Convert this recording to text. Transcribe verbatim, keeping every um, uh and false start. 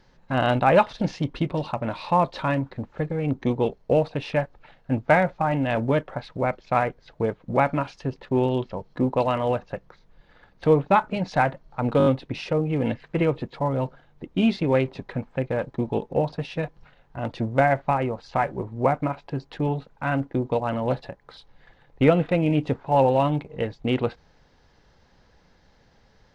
And I often see people having a hard time configuring Google authorship and verifying their WordPress websites with Webmaster's Tools or Google Analytics. So with that being said, I'm going to be showing you in this video tutorial the easy way to configure Google authorship and to verify your site with Webmaster's Tools and Google Analytics. The only thing you need to follow along is needless